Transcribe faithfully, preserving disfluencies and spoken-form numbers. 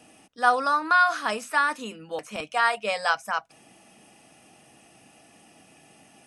流浪貓喺沙田禾輋街嘅垃圾